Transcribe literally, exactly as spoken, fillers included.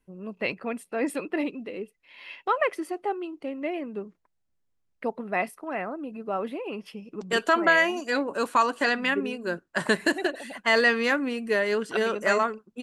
Não tem condições de um trem desse. Ô, Alex, você tá me entendendo? Que eu converso com ela, amiga, igual gente. Eu Eu brinco com ela. também, eu, eu falo que ela é minha Brinco. amiga. Ela é minha amiga. Eu, eu, Amiga, mas ela me